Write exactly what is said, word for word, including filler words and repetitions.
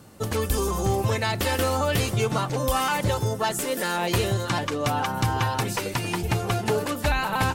Duhu muna taro rigima uwa da uba suna yin addu'a. Mu buga